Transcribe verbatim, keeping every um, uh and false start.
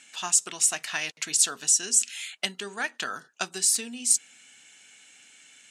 Hospital Psychiatry Services and director of the SUNY